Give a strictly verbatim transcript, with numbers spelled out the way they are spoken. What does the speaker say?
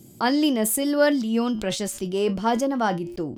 ಅಲ್ಲಿನ silver Lion ಪ್ರಶಸ್ತಿಗೆ ಭಾಜನವಾಗಿತ್ತು.